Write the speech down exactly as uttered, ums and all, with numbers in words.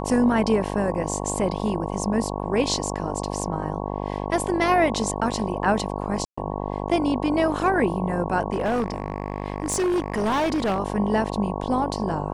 "So, my dear Fergus," said he with his most gracious cast of smile, "as the marriage is utterly out of question, there need be no hurry, you know, about the earldom." And so he glided off and left me plante la,